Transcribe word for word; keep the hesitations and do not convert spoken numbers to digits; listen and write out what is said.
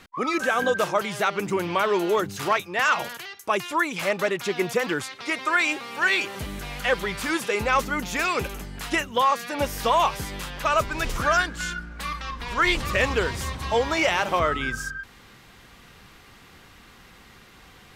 When you download the Hardee's app and join My Rewards right now, buy three hand-breaded chicken tenders, get three free. Every Tuesday now through June. Get lost in the sauce, caught up in the crunch. Free tenders, only at Hardee's.